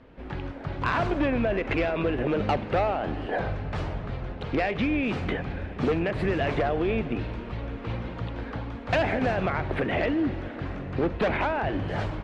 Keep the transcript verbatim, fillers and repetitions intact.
عبد الملك يا ملهم الأبطال، يا جيد من نسل الأجاويدي، احنا معك في الحل والترحال.